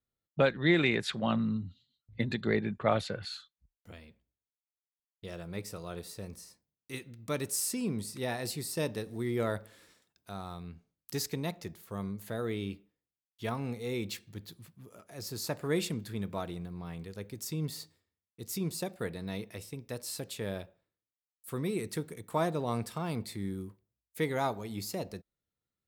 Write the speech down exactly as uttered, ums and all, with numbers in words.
But really, it's one integrated process. Right. Yeah, that makes a lot of sense. It, but it seems, yeah, as you said, that we are um, disconnected from very young age, but as a separation between the body and the mind. Like it seems, it seems separate, and I, I think that's such a. For me, it took quite a long time to figure out what you said, that